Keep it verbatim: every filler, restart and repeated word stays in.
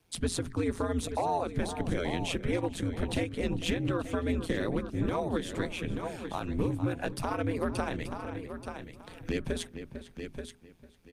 specifically affirms all Episcopalians should be able to partake in gender-affirming care with no restriction on movement, autonomy, or timing. The Episcopal